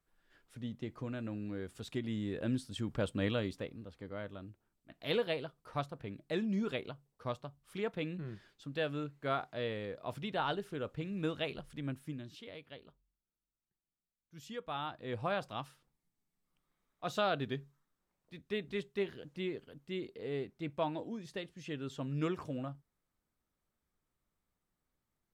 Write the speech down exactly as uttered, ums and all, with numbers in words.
fordi det kun er nogle øh, forskellige administrative personaler i staten, der skal gøre et eller andet. Men alle regler koster penge. Alle nye regler koster flere penge, mm. som derved gør, øh, og fordi der aldrig flytter penge med regler, fordi man finansierer ikke regler. Du siger bare øh, højere straf, og så er det det. Det, det, det, det, det, det, øh, det bonger ud i statsbudgettet som nul kroner.